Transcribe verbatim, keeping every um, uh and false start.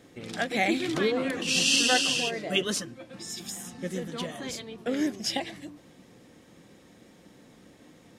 Okay. Record it. Wait, listen. So the don't jazz. Say anything.